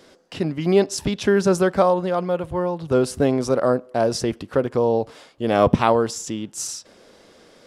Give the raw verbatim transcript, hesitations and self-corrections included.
convenience features, as they're called in the automotive world, those things that aren't as safety critical, you know, power seats,